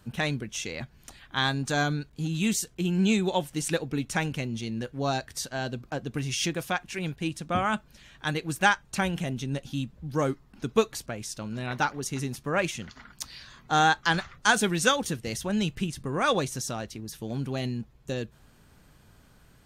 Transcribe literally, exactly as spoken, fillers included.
in Cambridgeshire. And um, he used he knew of this little blue tank engine that worked uh, the, at the British Sugar Factory in Peterborough, and it was that tank engine that he wrote the books based on. Now, that was his inspiration. Uh, and as a result of this, when the Peterborough Railway Society was formed, when the